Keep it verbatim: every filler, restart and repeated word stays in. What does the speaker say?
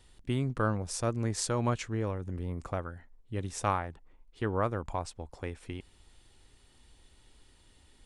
Being burned was suddenly so much realer than being clever. Yet he sighed. Here were other possible clay feet.